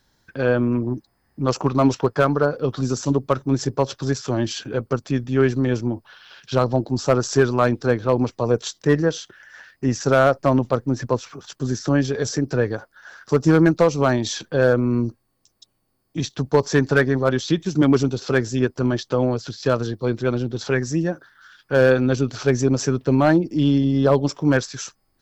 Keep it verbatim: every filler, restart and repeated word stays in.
Um, nós coordenamos com a Câmara a utilização do Parque Municipal de Exposições. A partir de hoje mesmo já vão começar a ser lá entregues algumas paletes de telhas e será então no Parque Municipal de Exposições essa entrega. Relativamente aos bens, um, isto pode ser entregue em vários sítios, mesmo as juntas de freguesia também estão associadas e podem entregar nas juntas de freguesia, uh, na junta de freguesia de Macedo também e alguns comércios.